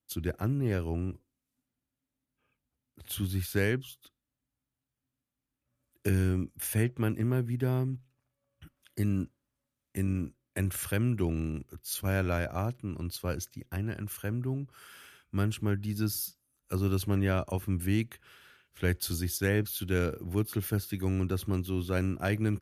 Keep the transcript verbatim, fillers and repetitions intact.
zu der Annäherung zu sich selbst äh, fällt man immer wieder in, in Entfremdung zweierlei Arten. Und zwar ist die eine Entfremdung manchmal dieses, also dass man ja auf dem Weg vielleicht zu sich selbst, zu der Wurzelfestigung und dass man so seinen eigenen